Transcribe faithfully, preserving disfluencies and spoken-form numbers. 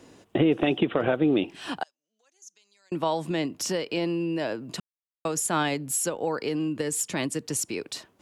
Hey, thank you for having me. Uh, what has been your involvement uh, in uh, both sides or in this transit dispute?